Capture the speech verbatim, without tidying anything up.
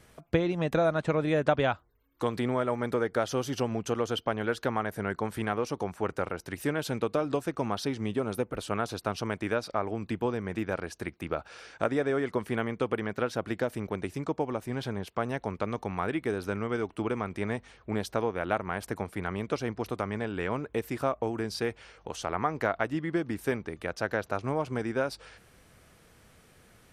Perimetrada, Nacho Rodríguez de Tapia. Continúa el aumento de casos y son muchos los españoles que amanecen hoy confinados o con fuertes restricciones. En total, doce coma seis millones de personas están sometidas a algún tipo de medida restrictiva. A día de hoy, el confinamiento perimetral se aplica a cincuenta y cinco poblaciones en España, contando con Madrid, que desde el nueve de octubre mantiene un estado de alarma. Este confinamiento se ha impuesto también en León, Écija, Ourense o Salamanca. Allí vive Vicente, que achaca estas nuevas medidas